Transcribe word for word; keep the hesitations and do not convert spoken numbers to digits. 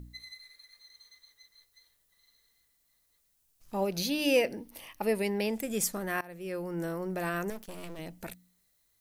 Oggi avevo in mente di suonarvi un, un brano che mi è